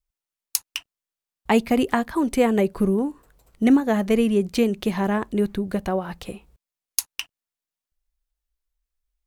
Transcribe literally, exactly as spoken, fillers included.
Aikari a kaunti ya Nakuru nĩ magathĩrĩirie Jane Kĩhara nĩ ũtungata wake.